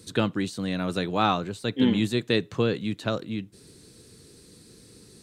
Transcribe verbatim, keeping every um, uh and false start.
Gump recently, and I was like, wow, just like the mm. music they put, you tell you